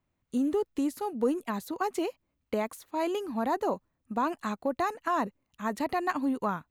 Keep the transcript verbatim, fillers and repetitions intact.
ᱤᱧ ᱫᱚ ᱛᱤᱥᱦᱚᱸ ᱵᱟᱹᱧ ᱟᱥᱚᱜᱼᱟ ᱡᱮ ᱴᱮᱹᱠᱥ ᱯᱷᱟᱭᱞᱤᱝ ᱦᱚᱨᱟ ᱫᱚ ᱵᱟᱝ ᱟᱠᱚᱴᱟᱱ ᱟᱨ ᱟᱡᱷᱟᱴᱟᱱᱟᱜ ᱦᱩᱭᱩᱜᱼᱟ ᱾